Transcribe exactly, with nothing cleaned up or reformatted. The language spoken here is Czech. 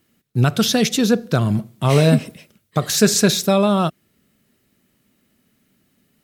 Na to se ještě zeptám, ale pak se se stala